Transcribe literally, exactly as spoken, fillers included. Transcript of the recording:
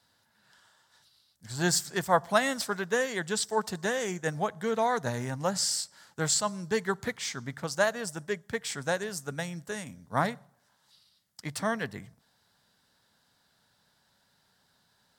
Because if our plans for today are just for today, then what good are they unless there's some bigger picture? Because that is the big picture. That is the main thing, right? Eternity.